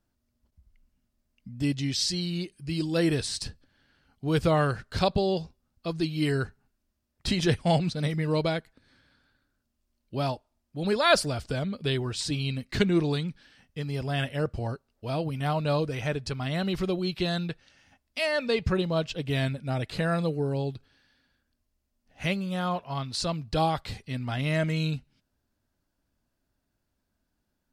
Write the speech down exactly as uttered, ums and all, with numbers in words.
Did you see the latest with our couple of the year, T J Holmes and Amy Roback? Well, when we last left them, they were seen canoodling in the Atlanta airport. Well, we now know they headed to Miami for the weekend, and they pretty much, again, not a care in the world, hanging out on some dock in Miami.